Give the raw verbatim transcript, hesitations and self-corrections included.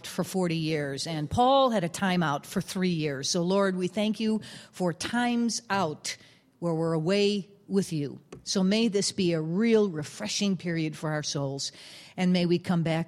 for forty years, and Paul had a time out for three years. So, Lord, we thank you for times out where we're away with you. So may this be a real refreshing period for our souls, and may we come back